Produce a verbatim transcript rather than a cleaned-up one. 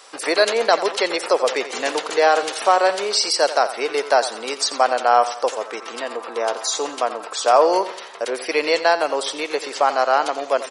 Ivelany namotika ny fitaovam-piadiana nokleary ny farany sisa tavela Etazonia tsy manana fitaovam-piadiana nokleary tsony manomboka izao ireo firenena nanaosony ilay fifanarahana momba